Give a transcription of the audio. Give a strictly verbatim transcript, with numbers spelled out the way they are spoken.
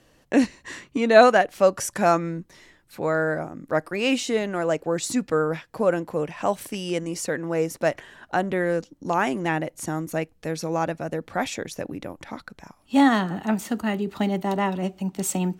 You know, that folks come for um, recreation, or like we're super quote unquote healthy in these certain ways. But underlying that, it sounds like there's a lot of other pressures that we don't talk about. Yeah, I'm so glad you pointed that out. I think the same